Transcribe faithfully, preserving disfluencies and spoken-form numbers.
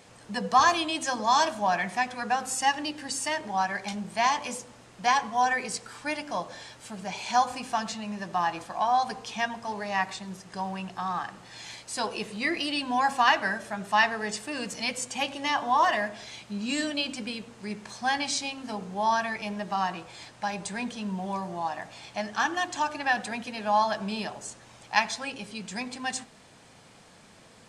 The body needs a lot of water. In fact, we're about seventy percent water, and that is that water is critical for the healthy functioning of the body, for all the chemical reactions going on. So if you're eating more fiber from fiber-rich foods and it's taking that water, you need to be replenishing the water in the body by drinking more water. And I'm not talking about drinking it all at meals. Actually, if you drink too much